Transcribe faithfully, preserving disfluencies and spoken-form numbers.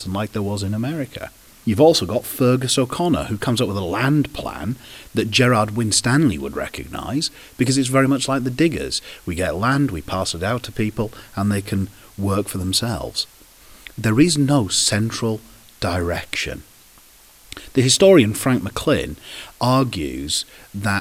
like there was in America. You've also got Fergus O'Connor, who comes up with a land plan that Gerard Winstanley would recognise, because it's very much like the Diggers. We get land, we pass it out to people, and they can work for themselves. There is no central direction. The historian Frank McLean argues that